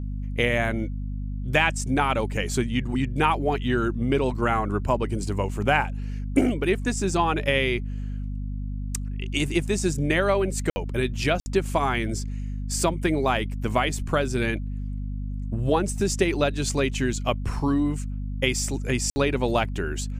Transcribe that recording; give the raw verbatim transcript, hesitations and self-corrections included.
And that's not okay. So you'd, you'd not want your middle ground Republicans to vote for that. But if this is on a, if, if this is narrow in scope and it just defines something like the vice president, once the state legislatures approve a, sl- a slate of electors,